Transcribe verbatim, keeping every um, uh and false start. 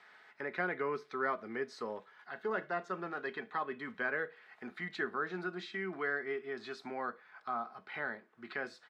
and it kind of goes throughout the midsole. I feel like that's something that they can probably do better in future versions of the shoe, where it is just more uh, apparent, because